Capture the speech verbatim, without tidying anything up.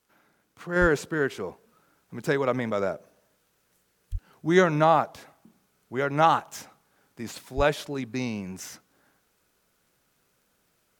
Prayer is spiritual. Let me tell you what I mean by that. We are not, we are not these fleshly beings